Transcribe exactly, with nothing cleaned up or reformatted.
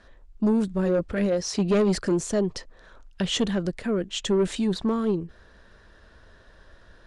Moved by your prayers, he gave his consent. I should have the courage to refuse mine.